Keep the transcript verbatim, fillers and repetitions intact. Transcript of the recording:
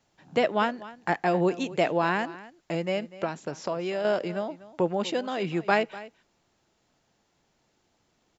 That one I, I will eat that one, and then plus the soya, you know, promotion now if you buy